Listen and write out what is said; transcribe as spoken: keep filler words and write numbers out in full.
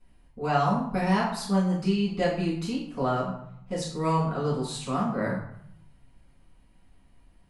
Well, perhaps when the D W T Club has grown a little stronger.